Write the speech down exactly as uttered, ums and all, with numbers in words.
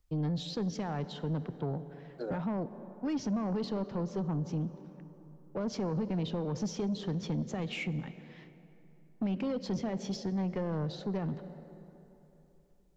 你能剩下来存的不多。然后为什么我会说投资黄金？而且我会跟你说，我是先存钱再去买，每个月存下来，其实那个数量